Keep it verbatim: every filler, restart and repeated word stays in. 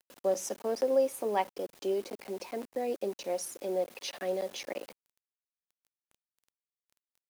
was supposedly selected due to contemporary interests in the China trade.